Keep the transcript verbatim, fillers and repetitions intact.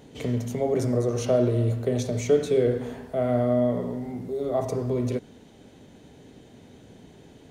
Мы таким образом разрушали их в конечном счете. Автору было интересно.